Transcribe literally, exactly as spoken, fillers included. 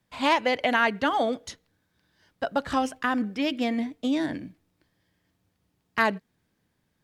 have it and I don't, but because I'm digging in. I